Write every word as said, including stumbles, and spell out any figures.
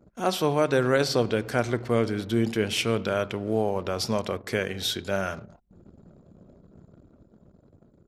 As for what the rest of the Catholic world is doing to ensure that war does not occur in Sudan,